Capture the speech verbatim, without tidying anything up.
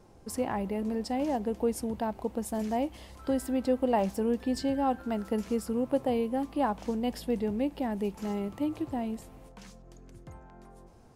उसे आइडिया मिल जाए। अगर कोई सूट आपको पसंद आए तो इस वीडियो को लाइक ज़रूर कीजिएगा और कमेंट करके ज़रूर बताइएगा कि आपको नेक्स्ट वीडियो में क्या देखना है। Thank you guys.